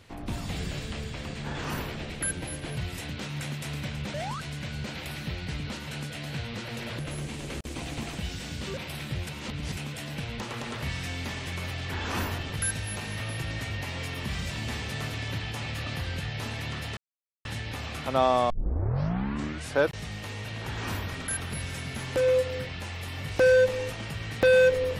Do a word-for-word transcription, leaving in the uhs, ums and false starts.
하나, 셋.